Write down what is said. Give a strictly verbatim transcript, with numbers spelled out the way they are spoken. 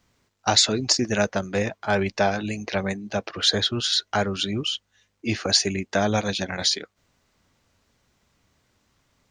Açò incidirà també a evitar l'increment de processos erosius i facilitar la regeneració.